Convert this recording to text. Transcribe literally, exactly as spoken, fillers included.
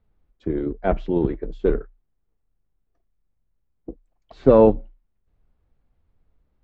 to absolutely consider. So